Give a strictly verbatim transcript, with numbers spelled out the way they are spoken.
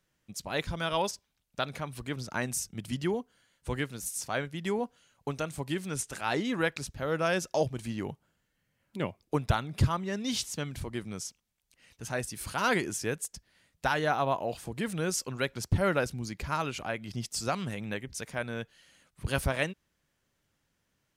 zwei kam heraus, dann kam Forgiveness eins mit Video, Forgiveness zwei mit Video und dann Forgiveness drei, Reckless Paradise, auch mit Video. Ja. Und dann kam ja nichts mehr mit Forgiveness. Das heißt, die Frage ist jetzt, da ja aber auch Forgiveness und Reckless Paradise musikalisch eigentlich nicht zusammenhängen, da gibt es ja keine Referenzen